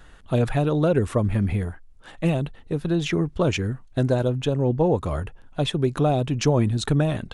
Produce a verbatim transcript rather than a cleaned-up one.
I have had a letter from him here, and if it is your pleasure and that of General Beauregard, I shall be glad to join his command."